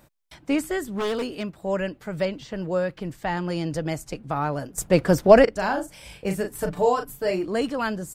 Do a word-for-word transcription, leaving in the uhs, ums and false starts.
This is really important prevention work in family and domestic violence, because what it does is it supports the legal understanding